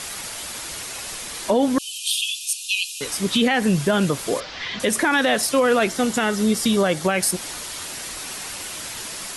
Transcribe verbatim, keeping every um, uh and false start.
over this, which he hasn't done before. It's kind of that story, like sometimes when you see like black